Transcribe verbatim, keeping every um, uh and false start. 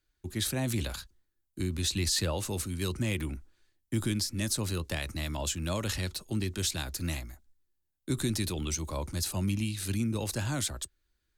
Het is vrijwillig. U beslist zelf of u wilt meedoen. U kunt net zoveel tijd nemen als u nodig hebt om dit besluit te nemen. U kunt dit onderzoek ook met familie, vrienden of de huisarts